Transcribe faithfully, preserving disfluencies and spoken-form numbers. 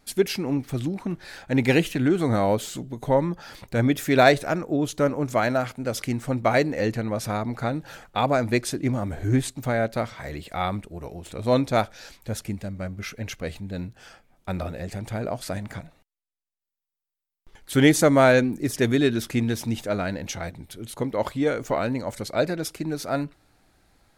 switchen und versuchen, eine gerechte Lösung herauszubekommen, damit vielleicht an Ostern und Weihnachten das Kind von beiden Eltern was haben kann, aber im Wechsel immer am höchsten Feiertag, Heiligabend oder Ostersonntag, das Kind dann beim entsprechenden anderen Elternteil auch sein kann. Zunächst einmal ist der Wille des Kindes nicht allein entscheidend. Es kommt auch hier vor allen Dingen auf das Alter des Kindes an.